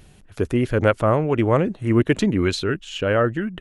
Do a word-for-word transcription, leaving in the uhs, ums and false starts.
If the thief had not found what he wanted, he would continue his search, I argued.